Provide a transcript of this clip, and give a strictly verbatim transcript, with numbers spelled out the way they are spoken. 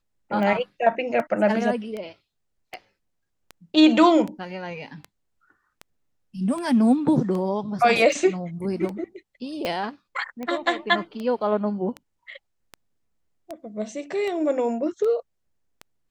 naik uh, tapi nggak pernah sekali bisa lagi deh. Hidung sekali lagi ya. Hidung nggak numbuh dong. Masa oh iya sih numbuh hidung. Iya ini kan kayak Pinocchio kalau numbuh. Apa sih kak yang menumbuh tuh